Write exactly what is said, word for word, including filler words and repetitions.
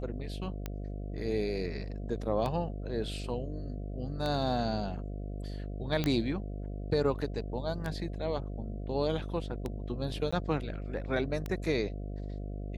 permisos eh, de trabajo eh, son una, un alivio, pero que te pongan así trabas con todas las cosas como tú mencionas, pues le- le- realmente que